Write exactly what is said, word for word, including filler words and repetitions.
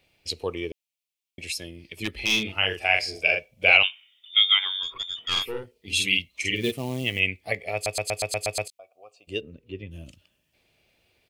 support either. Interesting. If you're paying higher taxes, that that you should be treated differently. I mean, I, that's, that's, that's, that's, that's, that's, like, what's he getting getting at?